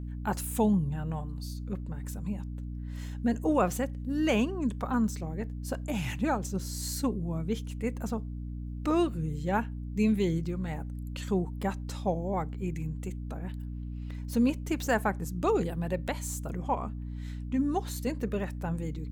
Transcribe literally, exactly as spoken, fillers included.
att fånga någons uppmärksamhet. Men oavsett längd på anslaget så är det alltså så viktigt. Alltså börja din video med att kroka tag i din tittare. Så mitt tips är faktiskt börja med det bästa du har. Du måste inte berätta en video i